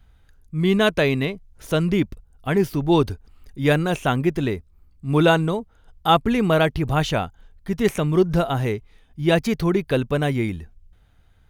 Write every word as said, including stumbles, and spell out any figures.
मीनाताईने संदीप आणि सुबोध यांना सांगितले, मुलांनो, आपली मराठी भाषा किती समृद्ध आहे याची थोडी कल्पना येईल.